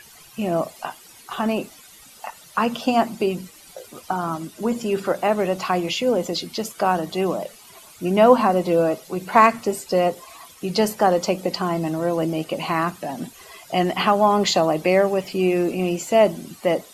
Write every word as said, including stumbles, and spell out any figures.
you know, honey, I can't be um, with you forever to tie your shoelaces. You just got to do it. You know how to do it. We practiced it. You just got to take the time and really make it happen. And how long shall I bear with you? You know, he said that